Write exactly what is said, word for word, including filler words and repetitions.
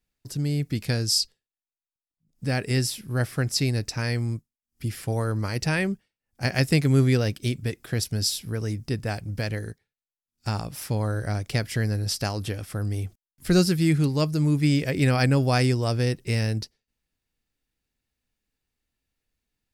to me because that is referencing a time before my time. I, I think a movie like eight-Bit Christmas really did that better uh, for uh, capturing the nostalgia for me. For those of you who love the movie, you know, I know why you love it. And